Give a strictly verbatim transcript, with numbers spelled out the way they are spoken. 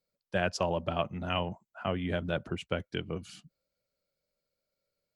that's all about, and how how you have that perspective of